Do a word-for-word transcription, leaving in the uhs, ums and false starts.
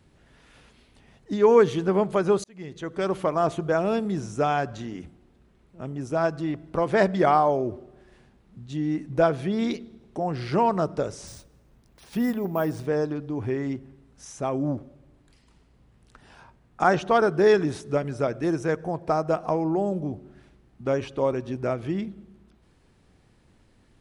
E hoje nós vamos fazer o seguinte, eu quero falar sobre a amizade, a amizade proverbial de Davi com Jonatas, filho mais velho do rei Saul. A história deles, da amizade deles, é contada ao longo da história de Davi,